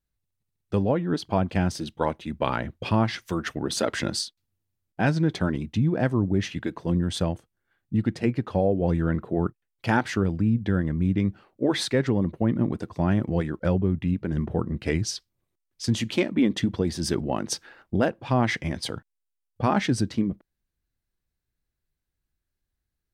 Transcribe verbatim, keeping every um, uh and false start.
The Lawyerist Podcast is brought to you by Posh Virtual Receptionists. As an attorney, do you ever wish you could clone yourself? You could take a call while you're in court, capture a lead during a meeting, or schedule an appointment with a client while you're elbow deep in an important case. Since you can't be in two places at once, let Posh answer. Posh is a team of